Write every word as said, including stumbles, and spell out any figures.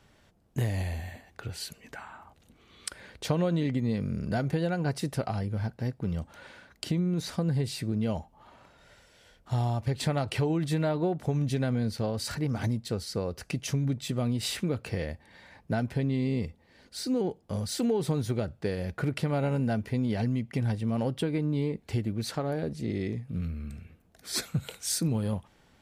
네, 그렇습니다. 전원일기님, 남편이랑 같이, 더, 아, 이거 아까 했군요. 김선혜 씨군요. 아, 백천아, 겨울 지나고 봄 지나면서 살이 많이 쪘어. 특히 중부지방이 심각해. 남편이 스노, 어, 스모 선수 같대. 그렇게 말하는 남편이 얄밉긴 하지만 어쩌겠니? 데리고 살아야지. 음, 스모요.